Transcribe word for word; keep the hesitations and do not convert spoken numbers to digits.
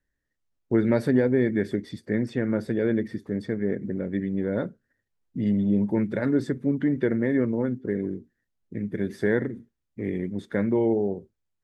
pues más allá de, de su existencia, más allá de la existencia de, de la divinidad, y encontrando ese punto intermedio, ¿no? Entre el, entre el ser, eh, buscando